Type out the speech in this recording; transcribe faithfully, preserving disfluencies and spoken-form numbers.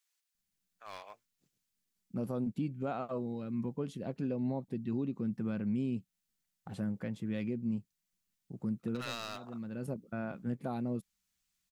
اه. انا تنطيط بقى وما باكلش الاكل اللي امها بتديهولي، كنت برميه عشان ما كانش بيعجبني. وكنت مثلا بعد انا المدرسه ابقى بنطلع انا